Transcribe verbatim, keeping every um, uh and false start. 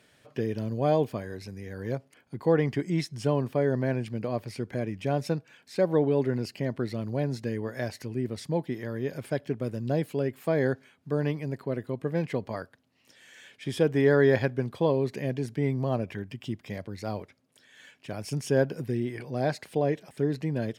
Update on wildfires in the area. According to East Zone Fire Management Officer Patty Johnson, several wilderness campers on Wednesday were asked to leave a smoky area affected by the Knife Lake fire burning in the Quetico Provincial Park. She said the area had been closed and is being monitored to keep campers out. Johnson said the last flight Thursday night